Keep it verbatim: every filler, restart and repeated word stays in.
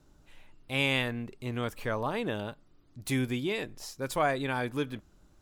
and in North Carolina do the yins. That's why, you know, I lived in